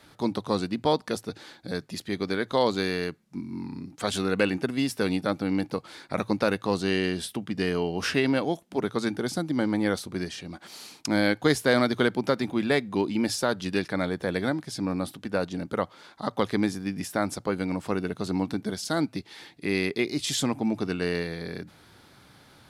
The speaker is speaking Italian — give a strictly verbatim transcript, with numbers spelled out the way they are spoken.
racconto cose di podcast, eh, ti spiego delle cose, mh, faccio delle belle interviste, ogni tanto mi metto a raccontare cose stupide o sceme, oppure cose interessanti ma in maniera stupida e scema. Eh, questa è una di quelle puntate in cui leggo i messaggi del canale Telegram, che sembra una stupidaggine, però a qualche mese di distanza poi vengono fuori delle cose molto interessanti e, e, e ci sono comunque delle...